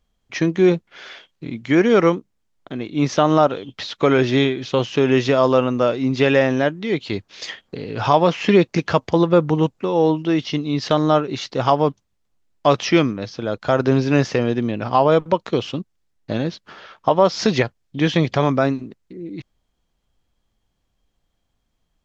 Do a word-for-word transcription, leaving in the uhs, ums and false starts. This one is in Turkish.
Çünkü e, görüyorum, hani insanlar, psikoloji, sosyoloji alanında inceleyenler diyor ki e, hava sürekli kapalı ve bulutlu olduğu için insanlar işte hava, atıyorum mesela Karadeniz'in en sevmediğim yeri, havaya bakıyorsun Enes, hava sıcak, diyorsun ki tamam ben